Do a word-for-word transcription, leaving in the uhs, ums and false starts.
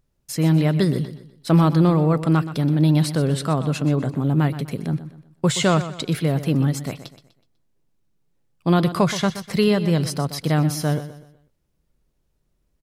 senliga bil som hade några år på nacken men inga större skador som gjorde att man lade märke till den, och kört i flera timmar i sträck. Hon hade korsat tre delstatsgränser